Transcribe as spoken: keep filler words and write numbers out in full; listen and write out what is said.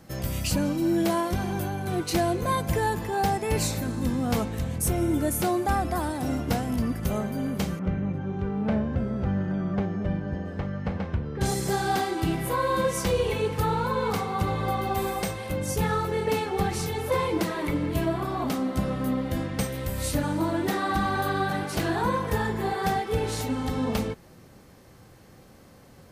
手拉着那哥哥的手，送歌送到大门口。哥哥你走西口，小妹妹我实在难留。手拉着哥哥的手。